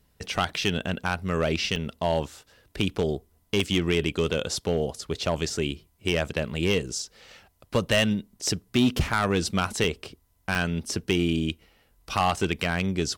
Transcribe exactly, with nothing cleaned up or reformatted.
attraction and admiration of people if you're really good at a sport, which obviously he evidently is. But then to be charismatic and to be part of the gang as